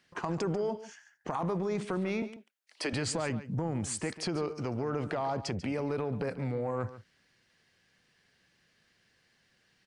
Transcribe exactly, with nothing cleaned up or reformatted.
comfortable, probably for me, to just like, boom, stick to the, the Word of God, to be a little bit more